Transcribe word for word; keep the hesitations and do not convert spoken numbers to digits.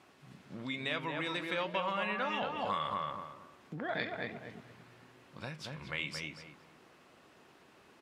we never, never really, really fell behind at all, huh? Right. Well, that's, that's amazing. amazing.